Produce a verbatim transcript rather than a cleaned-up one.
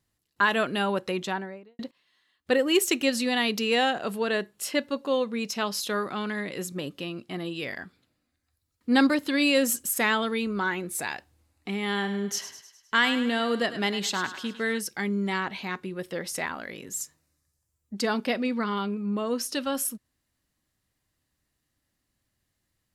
I don't know what they generated, but at least it gives you an idea of what a typical retail store owner is making in a year. Number three is salary mindset. And I know that many shopkeepers are not happy with their salaries. Don't get me wrong, most of us